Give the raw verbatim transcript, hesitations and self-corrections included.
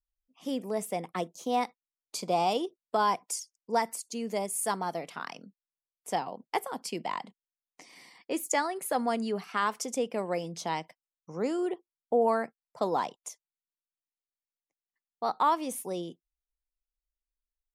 hey, listen, I can't today, but let's do this some other time. So that's not too bad. Is telling someone you have to take a rain check rude or polite? Well, obviously,